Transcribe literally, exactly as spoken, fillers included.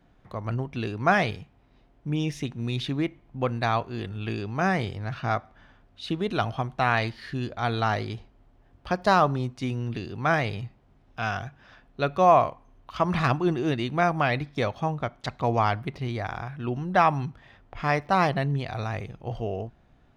กว่ามนุษย์หรือไม่มีสิ่งมีชีวิตบนดาวอื่นหรือไม่นะครับชีวิตหลังความตายคืออะไรพระเจ้ามีจริงหรือไม่อ่าแล้วก็คำถามอื่นๆอีกมากมายที่เกี่ยวข้องกับจักรวาลวิทยาหลุมดำภายใต้นั้นมีอะไรโอ้โห